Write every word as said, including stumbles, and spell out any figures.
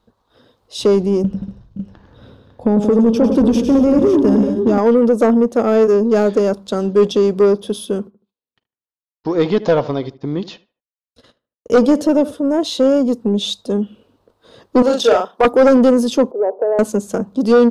şey değil. Konforuma çok da düşkün değilim de. Ya onun da zahmeti ayrı. Yerde yatacaksın. Böceği, börtüsü. Bu Ege tarafına gittin mi hiç? Ege tarafına şeye gitmiştim. Ilıca. Bak oranın denizi çok güzel. Seversin sen. Gidiyorum.